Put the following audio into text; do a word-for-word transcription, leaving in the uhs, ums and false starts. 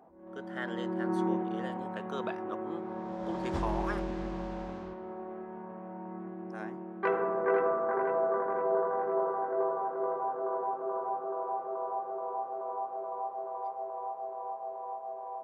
Cứ than lên than xuống, ý là những cái cơ bản nó cũng cũng thấy khó ấy. Đấy.